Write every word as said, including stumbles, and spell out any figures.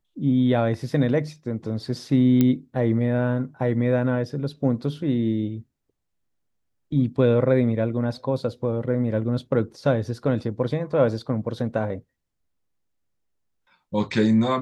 y a veces en el éxito. Entonces sí, ahí me dan, ahí me dan a veces los puntos y, y puedo redimir algunas cosas, puedo redimir algunos productos a veces con el cien por ciento, a veces con un porcentaje. Ok, no,